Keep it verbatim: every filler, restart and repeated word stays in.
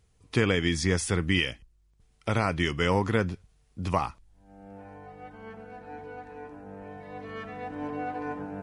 Televizija Srbije, Radio Beograd dva.